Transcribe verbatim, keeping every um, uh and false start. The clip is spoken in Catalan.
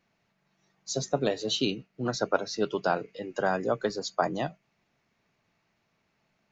S'estableix així una separació total entre allò que és Espanya.